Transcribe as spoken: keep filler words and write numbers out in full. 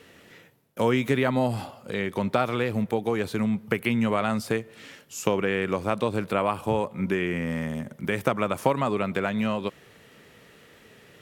Hoy queríamos eh, contarles un poco y hacer un pequeño balance sobre los datos del trabajo de, de esta plataforma durante el año